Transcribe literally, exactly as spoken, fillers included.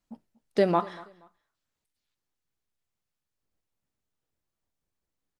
对吗？